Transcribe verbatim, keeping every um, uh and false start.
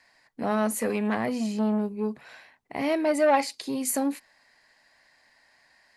Nossa, eu imagino, viu. É, mas eu acho que são